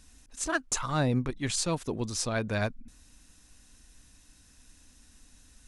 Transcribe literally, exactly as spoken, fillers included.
It's not time, but yourself that will decide that.